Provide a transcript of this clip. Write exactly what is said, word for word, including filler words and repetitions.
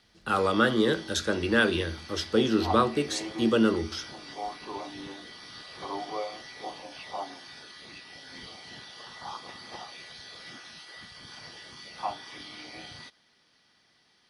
A Alemanya, Escandinàvia, els països bàltics i Benelux.